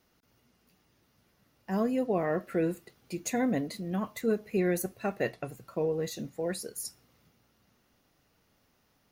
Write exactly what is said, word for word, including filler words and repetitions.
Al-Yawar proved determined not to appear as a puppet of the coalition forces.